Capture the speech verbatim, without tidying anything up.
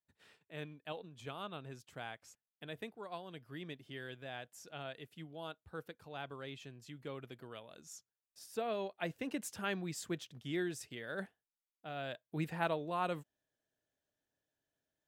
and Elton John on his tracks. And I think we're all in agreement here that uh, if you want perfect collaborations, you go to the Gorillaz. So I think it's time we switched gears here. Uh, we've had a lot of